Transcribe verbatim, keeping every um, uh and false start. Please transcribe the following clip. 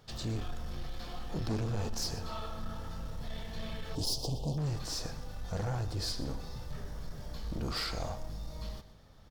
Ті обірветься і стрепенеться радісно душа.